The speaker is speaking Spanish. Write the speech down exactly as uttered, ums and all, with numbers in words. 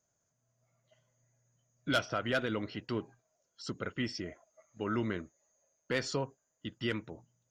La sabía de longitud, superficie, volumen, peso y tiempo.